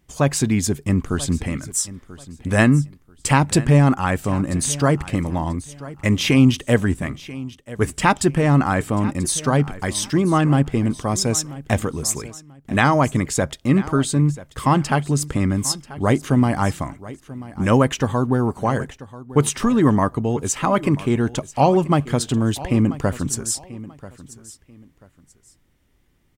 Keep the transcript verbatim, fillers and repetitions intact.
complexities of in-person payments. Then, Tap to Pay on iPhone and Stripe came along and changed everything. With Tap to Pay on iPhone and Stripe, I streamlined my payment process effortlessly. Now I can accept in-person, contactless payments right from my iPhone. No extra hardware required. What's truly remarkable is how I can cater to all of my customers' payment preferences.